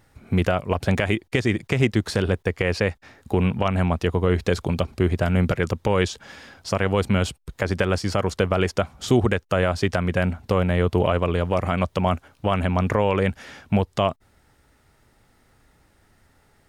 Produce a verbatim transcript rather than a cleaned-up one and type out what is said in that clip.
mitä lapsen kehitykselle tekee se, kun vanhemmat ja koko yhteiskunta pyyhitään ympäriltä pois. Sarja voisi myös käsitellä sisarusten välistä suhdetta ja sitä, miten toinen joutuu aivan liian varhain ottamaan vanhemman rooliin, mutta